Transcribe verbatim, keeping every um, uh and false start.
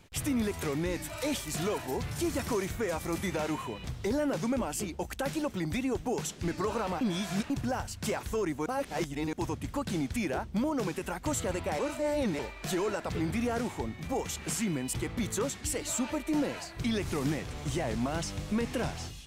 Στην Ηλεκτρονέτ έχεις λόγο και για κορυφαία φροντίδα ρούχων. Έλα να δούμε μαζί οκτάκιλο πλυντήριο Bosch με πρόγραμμα Ι Plus και αθόρυβο είναι υποδοτικό κινητήρα μόνο με τετρακόσια δέκα ευρώ. Και όλα τα πλυντήρια ρούχων Bosch, Siemens και Pichos σε σούπερ τιμές. Ηλεκτρονέτ. Για εμάς μετράς.